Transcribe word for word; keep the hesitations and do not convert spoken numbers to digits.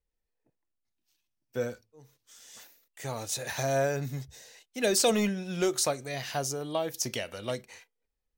But God, um, you know, someone who looks like they has a life together. Like